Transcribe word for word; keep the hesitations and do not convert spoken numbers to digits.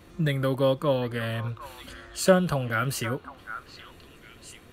令到嗰個嘅傷痛減少。